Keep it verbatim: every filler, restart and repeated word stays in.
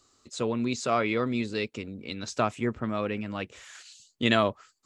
So when we saw your music and, and the stuff you're promoting and like, you know,